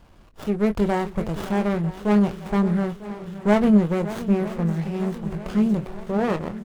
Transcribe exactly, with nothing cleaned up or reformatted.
She ripped it off with a shudder and flung it from her, rubbing the red smear from her hands with a kind of horror.